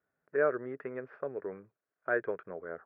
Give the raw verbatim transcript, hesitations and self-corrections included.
They are meeting in some room. I don't know where.